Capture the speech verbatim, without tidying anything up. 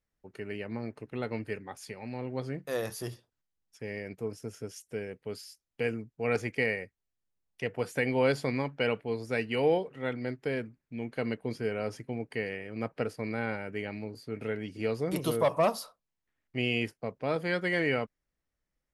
o que le llaman, creo que la confirmación o algo así. Eh, sí. Sí, entonces, este, pues, el- ahora sí que, que pues tengo eso, ¿no? Pero pues, o sea, yo realmente nunca me he considerado así como que una persona, digamos, religiosa. ¿Y O tus sea, papás? mis papás, fíjate que mi papá